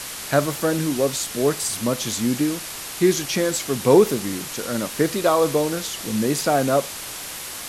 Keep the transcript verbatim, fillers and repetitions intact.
Have a friend who loves sports as much as you do? Here's a chance for both of you to earn a fifty dollars bonus when they sign up